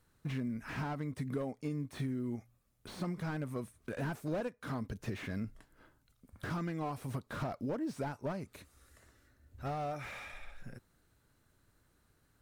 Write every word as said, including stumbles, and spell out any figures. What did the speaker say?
imagine having to go into some kind of a athletic competition coming off of a cut. What is that like? Uh,